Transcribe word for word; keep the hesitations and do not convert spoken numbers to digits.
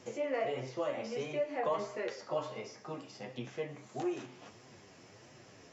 that is why I say cause cause as good is a different way